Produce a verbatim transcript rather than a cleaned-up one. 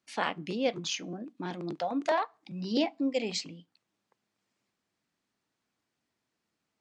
faak bearen sjoen, mar oant dan ta nea in grizzly.